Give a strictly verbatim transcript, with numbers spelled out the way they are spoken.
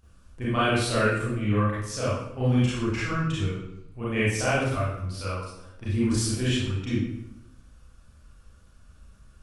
They might have started from New York itself, only to return to it when they had satisfied themselves that he was sufficiently duped.